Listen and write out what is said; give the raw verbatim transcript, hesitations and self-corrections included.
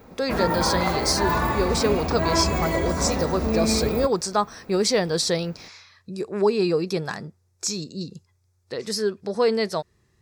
对人的声音也是有一些我特别喜欢的，我记得会比较深，因为我知道有一些人的声音我也有一点难记忆，对，就是不会那种